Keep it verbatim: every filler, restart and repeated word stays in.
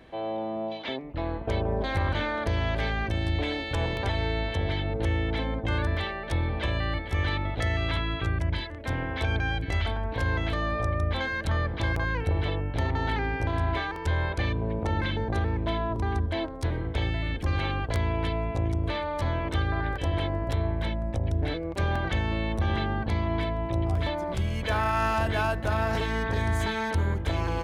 Ay, mira la tarde pensiluti,